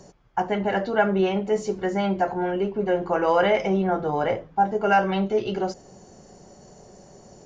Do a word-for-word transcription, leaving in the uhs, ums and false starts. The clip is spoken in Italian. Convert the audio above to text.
A temperatura ambiente si presenta come un liquido incolore e inodore, particolarmente igroscuro.